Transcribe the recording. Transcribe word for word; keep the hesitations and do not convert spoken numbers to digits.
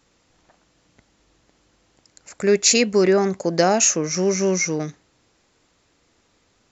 включи буренку дашу жу жу жу